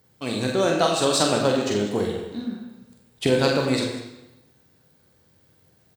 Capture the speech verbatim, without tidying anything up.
很多人当时候三百块就觉得贵了，嗯，觉得它都没什么。